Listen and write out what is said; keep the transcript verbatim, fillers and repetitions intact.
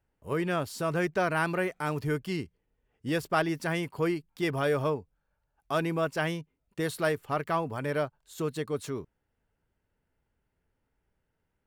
होइन सधैँ त राम्रै आउँथ्यो कि, यसपालि चाहिँ खोइ के भयो हौ, अनि म चाहिँ त्यसलाई फर्काऊँ भनेर सोचेको छु।